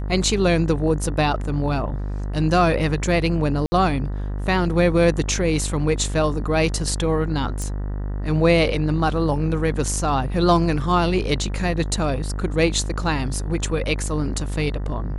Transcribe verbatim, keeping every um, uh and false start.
and she learned the woods about them well, and though ever dreading when alone, found where were the trees from which fell the greater store of nuts, and where in the mud along the river's side her long and highly educated toes could reach the clams, which were excellent to feed upon.